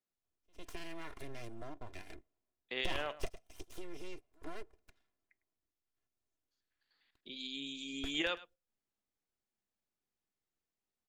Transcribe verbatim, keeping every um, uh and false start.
He came out in a mobile game. Yeah. He, he, right? Yep.